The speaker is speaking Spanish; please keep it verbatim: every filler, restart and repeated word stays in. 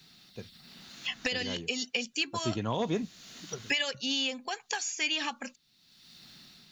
Pero el, el, el, el tipo... Así que no, bien. Pero, ¿y en cuántas series ha participado?